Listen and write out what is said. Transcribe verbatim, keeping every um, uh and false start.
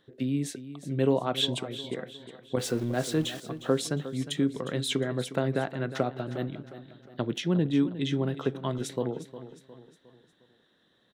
these middle options right here, where it says message, a person, YouTube, or Instagram, or something like that, in a drop-down menu. Now what you want to do is you want to click on this little